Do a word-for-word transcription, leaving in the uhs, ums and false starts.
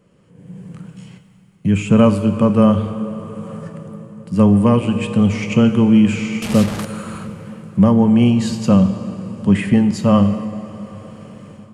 Jeszcze raz wypada zauważyć ten szczegół, iż tak mało miejsca poświęca